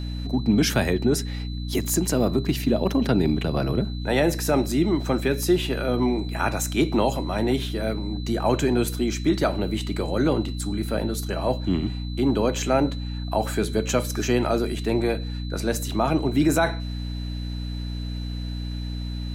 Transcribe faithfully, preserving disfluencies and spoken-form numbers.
guten Mischverhältnis. Jetzt sind es aber wirklich viele Autounternehmen mittlerweile, oder? Naja, insgesamt sieben von vierzig. Ähm, ja, das geht noch, meine ich. Ähm, die Autoindustrie spielt ja auch eine wichtige Rolle und die Zulieferindustrie auch mhm. in Deutschland, auch fürs Wirtschaftsgeschehen. Also ich denke, das lässt sich machen. Und wie gesagt,